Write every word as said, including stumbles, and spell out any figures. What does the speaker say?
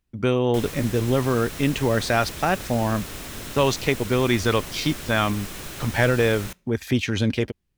build and deliver into our SaaS platform those capabilities that'll keep them competitive with features and capabilities